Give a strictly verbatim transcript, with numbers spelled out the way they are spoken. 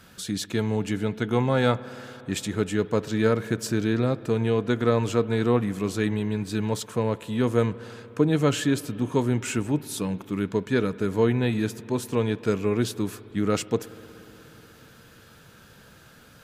Rosyjskiemu dziewiątego maja. Jeśli chodzi o patriarchę Cyryla, to nie odegra on żadnej roli w rozejmie między Moskwą a Kijowem, ponieważ jest duchowym przywódcą, który popiera tę wojnę i jest po stronie terrorystów. Jurasz pod...